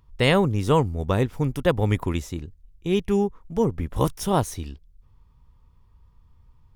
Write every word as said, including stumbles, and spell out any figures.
তেওঁ নিজৰ মোবাইল ফোনটোতে বমি কৰিছিল। এইটো বৰ বীভৎস আছিল।